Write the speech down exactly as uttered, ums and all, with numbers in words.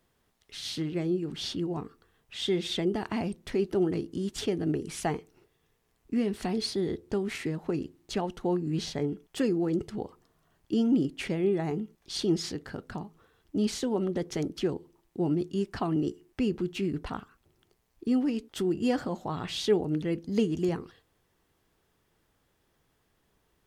使人有希望，是神的爱推动了一切的美善。愿凡事都学会交托于神，最稳妥，因你全然信实可靠。你是我们的拯救，我们依靠你，必不惧怕，因为主耶和华是我们的力量。